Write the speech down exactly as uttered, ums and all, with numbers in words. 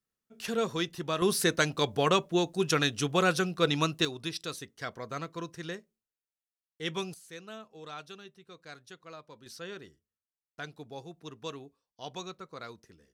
ନିରକ୍ଷର ହୋଇଥିବାରୁ ସେ ତାଙ୍କ ବଡ଼ ପୁଅକୁ ଜଣେ ଯୁବରାଜଙ୍କ ନିମନ୍ତେ ଉଦ୍ଦିଷ୍ଟ ଶିକ୍ଷା ପ୍ରଦାନ କରୁଥିଲେ ଏବଂ ସେନା ଓ ରାଜନୈତିକ କାର୍ଯ୍ୟକଳାପ ବିଷୟରେ ତାଙ୍କୁ ବହୁ ପୂର୍ବରୁ ଅବଗତ କରାଉଥିଲେ।